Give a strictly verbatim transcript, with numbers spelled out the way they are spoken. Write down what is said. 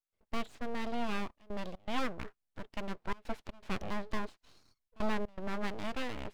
personalidad en el idioma, porque no puedes expresar las dos de la misma manera. Es